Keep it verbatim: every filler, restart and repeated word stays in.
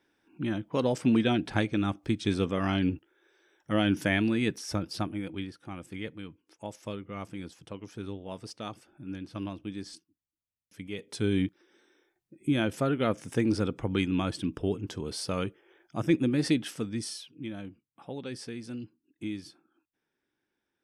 You know, quite often we don't take enough pictures of our own our own family. It's something that we just kind of forget. We're off photographing as photographers, all other stuff, and then sometimes we just forget to, you know, photograph the things that are probably the most important to us. So I think the message for this, you know, holiday season is